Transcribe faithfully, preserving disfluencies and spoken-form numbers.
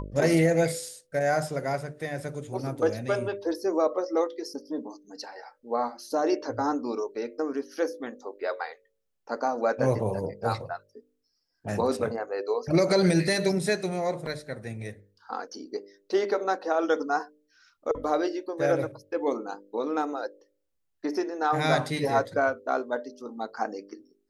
भाई ये बस कयास लगा सकते हैं, ऐसा कुछ उस होना तो है बचपन नहीं। में फिर से वापस लौट के सच में बहुत मजा आया। वाह, सारी थकान दूर हो गई, एकदम रिफ्रेशमेंट हो गया माइंड। थका हुआ था दिन ओहो भर के काम ओहो। धाम से। बहुत अच्छा, बढ़िया मेरे दोस्त। चलो कल मिलते हैं तुमसे, तुम्हें और फ्रेश कर देंगे। हाँ ठीक है। ठीक है, अपना ख्याल रखना। और भाभी जी को मेरा चलो। नमस्ते बोलना, बोलना मत। किसी दिन आऊंगा हाँ आपके ठीक है, हाथ ठीक। का दाल बाटी चूरमा खाने के लिए।